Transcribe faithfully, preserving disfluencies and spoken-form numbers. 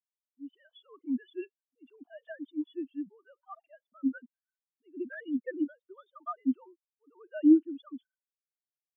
你现在收听的是地球台战情室直播的 Podcast 版本。每个礼拜一跟礼拜四晚上八点钟，我都会在 YouTube 上传。